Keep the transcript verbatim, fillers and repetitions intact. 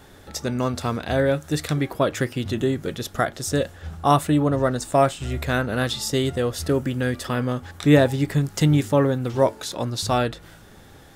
to the non-timer area. This can be quite tricky to do, but just practice it. After, you want to run as fast as you can, and as you see, there will still be no timer. But yeah, if you continue following the rocks on the side